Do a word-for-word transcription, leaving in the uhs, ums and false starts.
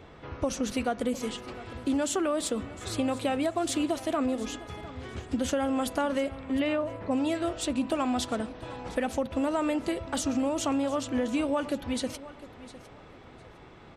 por sus cicatrices. Y no solo eso, sino que había conseguido hacer amigos. Dos horas más tarde, Leo, con miedo, se quitó la máscara, pero afortunadamente a sus nuevos amigos les dio igual que tuviese